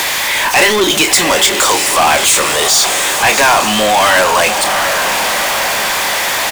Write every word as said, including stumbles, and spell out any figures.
I didn't really get too much Coke vibes from this. I got more like